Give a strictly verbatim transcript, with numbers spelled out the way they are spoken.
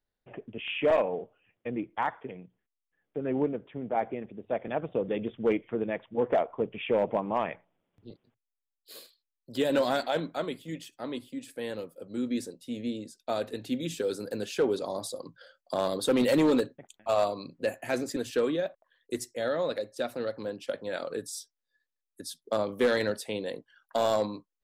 the show and the acting, then they wouldn't have tuned back in for the second episode. They just wait for the next workout clip to show up online. Yeah, no, I, I'm I'm a huge I'm a huge fan of, of movies and T Vs uh, and T V shows, and, and the show is awesome. Um, so I mean, anyone that um, that hasn't seen the show yet, it's Arrow. Like, I definitely recommend checking it out. It's it's uh, very entertaining. Um,